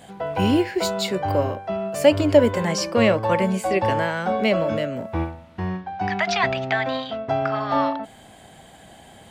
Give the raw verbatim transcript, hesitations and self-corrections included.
ビーフシチューか。最近食べてないし、今夜はこれにするかな。メモメモ。形は適当に。